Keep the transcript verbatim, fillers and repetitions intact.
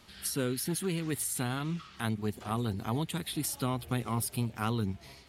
So since we're here with Sam and with Alan, I want to actually start by asking Alan